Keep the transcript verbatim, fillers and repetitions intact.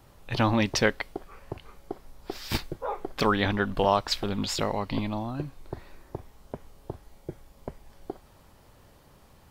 It only took three hundred blocks for them to start walking in a line.